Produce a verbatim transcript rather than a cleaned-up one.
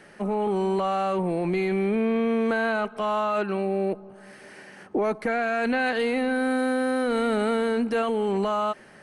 الله مما قالوا وكان عند الله